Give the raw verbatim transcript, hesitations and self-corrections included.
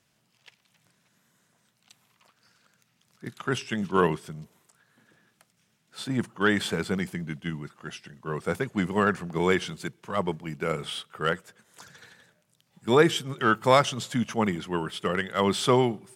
Christian growth, and see if grace has anything to do with Christian growth. I think we've learned from Galatians it probably does, correct? Galatians or Colossians two twenty is where we're starting. I was so